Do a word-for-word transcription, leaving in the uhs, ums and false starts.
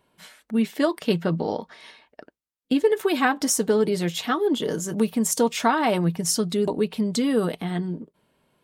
we feel capable. Even if we have disabilities or challenges, we can still try and we can still do what we can do. And